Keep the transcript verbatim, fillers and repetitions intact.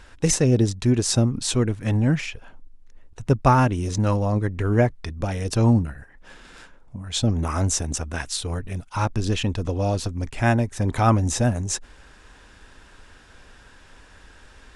They say it is due to some sort of inertia, that the body is no longer directed by its owner, or some nonsense of that sort in opposition to the laws of mechanics and common sense.